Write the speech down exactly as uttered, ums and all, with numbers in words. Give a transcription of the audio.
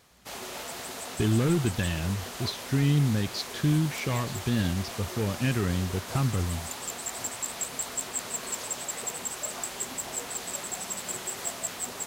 Below the dam, the stream makes two sharp bends before entering the Cumberland.